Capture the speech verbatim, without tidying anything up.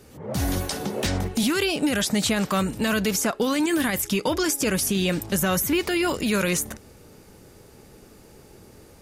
Юрій Мірошниченко народився у Ленінградській області Росії. За освітою – юрист.